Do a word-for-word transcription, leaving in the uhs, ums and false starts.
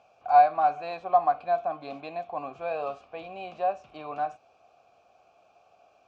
Además de eso, la máquina también viene con uso de dos peinillas y unas